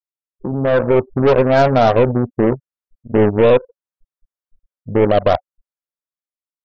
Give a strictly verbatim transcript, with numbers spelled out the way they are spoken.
Il n'avait plus rien à redouter des êtres de là-bas.